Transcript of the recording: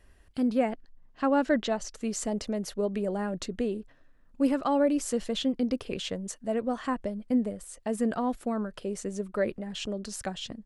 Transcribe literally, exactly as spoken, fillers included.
And yet, however just these sentiments will be allowed to be, we have already sufficient indications that it will happen in this as in all former cases of great national discussion.